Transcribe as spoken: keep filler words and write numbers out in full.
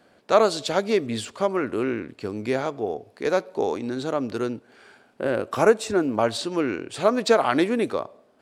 따라서 자기의 미숙함을 늘 경계하고 깨닫고 있는 사람들은 가르치는 말씀을 사람들이 잘 안 해주니까